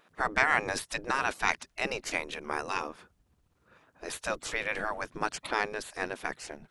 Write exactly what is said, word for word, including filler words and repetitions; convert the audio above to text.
Her barrenness did not affect any change in my love. I still treated her with much kindness and affection.